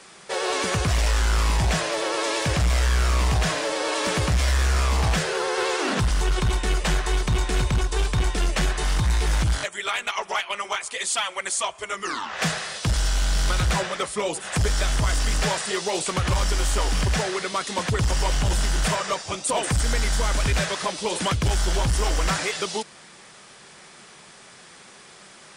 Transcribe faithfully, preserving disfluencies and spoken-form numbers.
Every line that I write on the wax getting shine when it's up in the mood. Man, I come with the flows, spit that five speed past the rolls. I'm at large in the show, I roll with the mic in my grip, I rub most even turn up on toe. Too many try but they never come close, my both to one flow when I hit the boot.